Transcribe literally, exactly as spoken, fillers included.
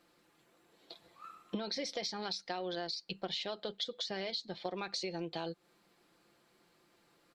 No existeixen les causes i per això tot succeeix de forma accidental.